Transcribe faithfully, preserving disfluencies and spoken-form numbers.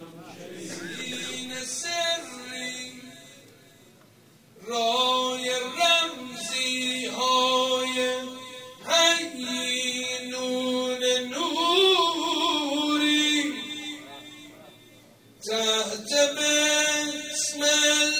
رای رمزی های حی نون نوری تحت بسم